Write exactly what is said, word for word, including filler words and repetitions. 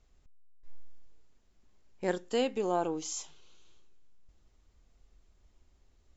рт беларусь